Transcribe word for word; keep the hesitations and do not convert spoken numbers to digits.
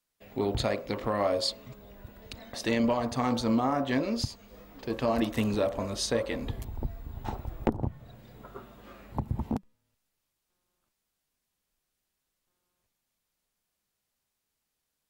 will take the prize. Standby times the margins to tidy things up on the second.